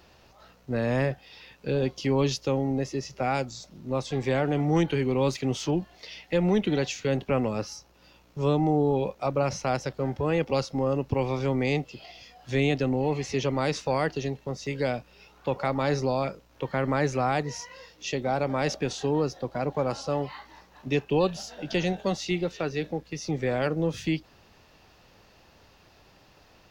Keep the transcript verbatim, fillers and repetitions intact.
né, que hoje estão necessitados. Nosso inverno é muito rigoroso aqui no sul, é muito gratificante para nós. Vamos abraçar essa campanha. Próximo ano provavelmente venha de novo e seja mais forte, a gente consiga tocar mais, lo... tocar mais lares, chegar a mais pessoas, tocar o coração de todos, e que a gente consiga fazer com que esse inverno fique